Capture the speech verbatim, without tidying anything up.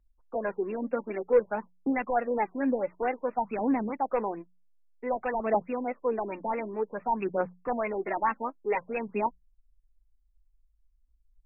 conocimientos y recursos, y la coordinación de esfuerzos hacia una meta común. La colaboración es fundamental en muchos ámbitos, como en el trabajo, la ciencia,